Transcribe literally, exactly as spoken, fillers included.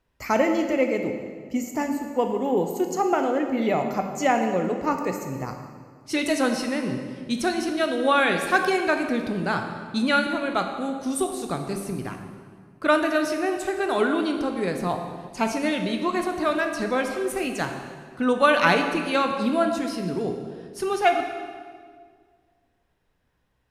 다른 이들에게도 비슷한 수법으로 수천만 원을 빌려 갚지 않은 걸로 파악됐습니다. 실제 전 씨는 이천이십 년 오월 사기 행각이 들통나 이 년 형을 받고 구속 수감됐습니다. 그런데 전 씨는 최근 언론 인터뷰에서 자신을 미국에서 태어난 재벌 삼 세이자 글로벌 아이티 기업 임원 출신으로 스무 살부터